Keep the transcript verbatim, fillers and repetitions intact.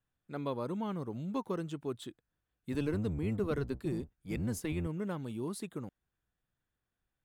நம்ம வருமானம் ரொம்ப குறைஞ்சு போச்சு, இதிலிருந்து மீண்டு வர்றதுக்கு என்ன செய்யணும்னு நாம யோசிக்கணும்.